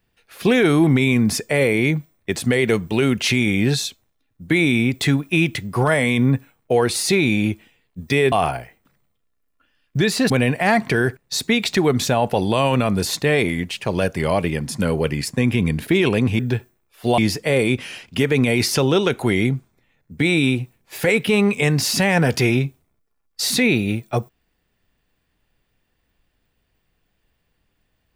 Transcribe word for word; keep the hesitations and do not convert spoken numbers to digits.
Flue means A, it's made of blue cheese, B, to eat grain, or C, did I. This is when an actor speaks to himself alone on the stage to let the audience know what he's thinking and feeling. He'd flies A, giving a soliloquy, B, faking insanity, C, a